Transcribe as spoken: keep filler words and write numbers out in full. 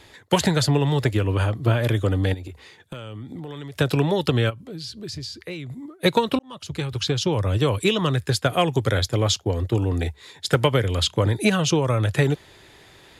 Postin kanssa mulla on muutenkin ollut vähän, vähän erikoinen meininki. Ähm, mulla on nimittäin tullut muutamia, siis ei, eikö on tullut maksukehotuksia suoraan, joo. Ilman, että sitä alkuperäistä laskua on tullut, niin sitä paperilaskua, niin ihan suoraan, että hei nyt